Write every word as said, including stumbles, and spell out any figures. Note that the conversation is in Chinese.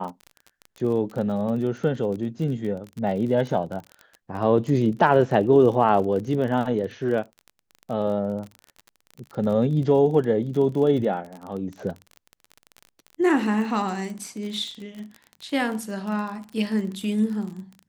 就可能就顺手就进去买一点小的，然后具体大的采购的话，我基本上也是，呃，可能一周或者一周多一点，然后一次。那还好哎，其实这样子的话也很均衡。